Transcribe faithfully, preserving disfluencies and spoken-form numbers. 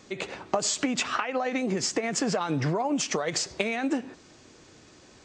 A speech highlighting his stances on drone strikes and